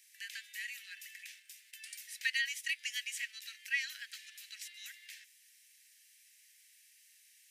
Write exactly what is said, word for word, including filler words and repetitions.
datang dari luar negeri. Sepeda listrik dengan desain motor trail ataupun motor sport